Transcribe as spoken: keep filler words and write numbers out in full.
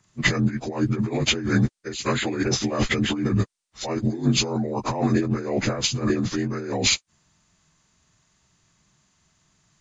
can be quite debilitating, especially if left untreated. Fight wounds are more common in male cats than in females.